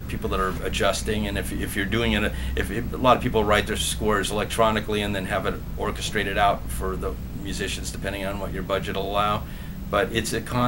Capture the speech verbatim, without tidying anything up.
people that are adjusting, and if, if you're doing it, if, if a lot of people write their scores electronically and then have it orchestrated out for the musicians depending on what your budget will allow, but it's a con